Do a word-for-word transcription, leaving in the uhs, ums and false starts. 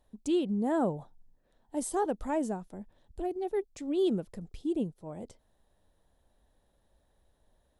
Indeed, no. I saw the prize offer, but I'd never dream of competing for it.